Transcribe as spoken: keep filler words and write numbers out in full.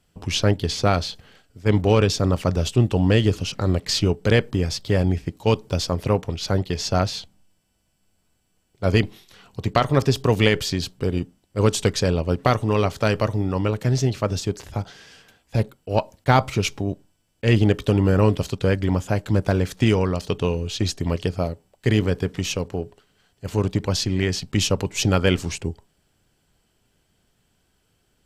που σαν και εσάς δεν μπόρεσαν να φανταστούν το μέγεθος αναξιοπρέπειας και ανηθικότητας ανθρώπων σαν και εσάς. Δηλαδή, ότι υπάρχουν αυτές τις προβλέψεις, περί, εγώ έτσι το εξέλαβα, υπάρχουν όλα αυτά, υπάρχουν οι νόμοι, αλλά κανείς δεν έχει φανταστεί ότι θα, θα, ο, κάποιος που έγινε επί των ημερών του αυτό το έγκλημα θα εκμεταλλευτεί όλο αυτό το σύστημα και θα κρύβεται πίσω από διαφορετικού τύπου ασυλίες ή πίσω από τους συναδέλφους του.